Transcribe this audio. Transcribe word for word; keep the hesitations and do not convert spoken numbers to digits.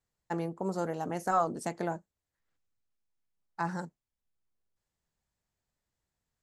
también como sobre la mesa o donde sea que lo haga. Ajá.